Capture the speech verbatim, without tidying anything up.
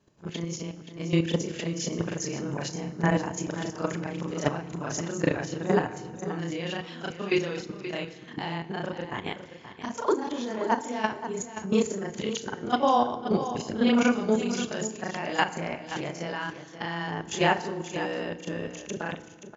Wszędzie wszędzie pracujemy właśnie na relacji, bo tylko o czym Pani powiedziała, i właśnie rozgrywa się w relacji. Mam nadzieję, że odpowiedziałeś tutaj na to pytanie. A co oznacza, że relacja jest niesymetryczna? No bo no, no nie możemy mówić, że to jest taka relacja jak przyjaciela, przyjaciół czy, czy, czy, czy partnera.